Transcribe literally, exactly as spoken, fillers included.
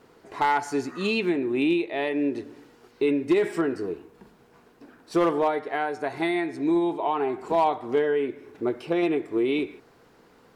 passes evenly and indifferently. Sort of like as the hands move on a clock very mechanically,